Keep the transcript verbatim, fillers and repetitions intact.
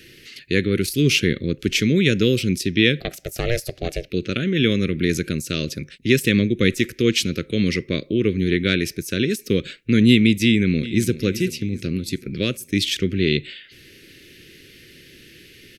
Я говорю, слушай, вот почему я должен тебе, как специалисту, платить полтора миллиона рублей за консалтинг, если я могу пойти к точно такому же по уровню регалий специалисту, но не медийному, и заплатить ему там, ну, типа двадцать тысяч рублей.